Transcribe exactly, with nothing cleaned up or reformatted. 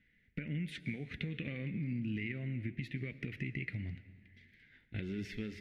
bei uns gemacht hat. Leon, wie bist du überhaupt auf die Idee gekommen? Also es war